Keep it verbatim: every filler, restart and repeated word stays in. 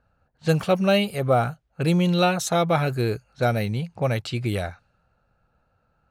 जोंख्लाबनाय एबा रिमिनला सा-बाहागो जानायनि गनायथि गैया।